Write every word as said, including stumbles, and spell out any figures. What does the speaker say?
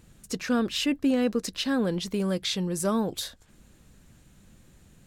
Mister Trump should be able to challenge the election result.